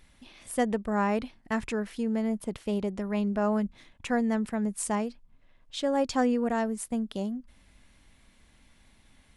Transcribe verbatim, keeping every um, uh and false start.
said the bride, after a few minutes had faded the rainbow and turned them from its sight. "Shall I tell you what I was thinking?"